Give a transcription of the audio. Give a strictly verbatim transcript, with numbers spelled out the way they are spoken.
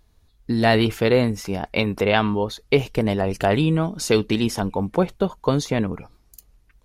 La diferencia entre ambos es que en el alcalino se utilizan compuestos con cianuro.